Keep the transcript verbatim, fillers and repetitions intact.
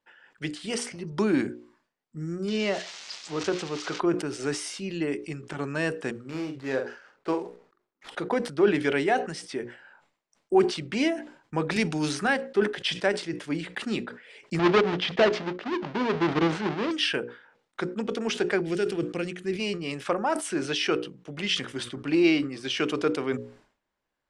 Ведь если бы не вот это вот какое-то засилие интернета, медиа, то с какой-то долей вероятности о тебе могли бы узнать только читатели твоих книг. И, наверное, читателей книг было бы в разы меньше, ну, потому что как бы вот это вот проникновение информации за счет публичных выступлений, за счет вот этого